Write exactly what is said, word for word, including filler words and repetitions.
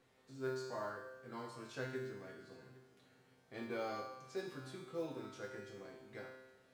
is expired, and also the check engine light is on. And uh, it's in for too cold in the check engine light. You got